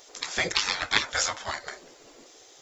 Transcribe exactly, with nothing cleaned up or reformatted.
Thinking about disappointment.